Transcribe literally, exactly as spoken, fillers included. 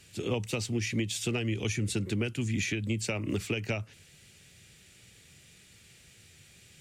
Obcas musi mieć co najmniej osiem centymetrów i średnica fleka